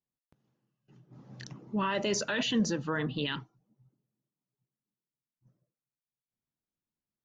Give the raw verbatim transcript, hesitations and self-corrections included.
Why, there's oceans of room here.